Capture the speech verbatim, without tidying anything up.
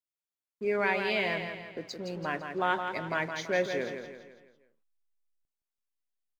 Here I am between my flock and my treasure.